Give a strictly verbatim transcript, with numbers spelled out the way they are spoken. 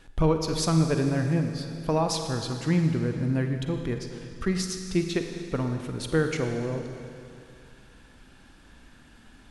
Poets have sung of it in their hymns. Philosophers have dreamed of it in their utopias. Priests teach it, but only for the spiritual world.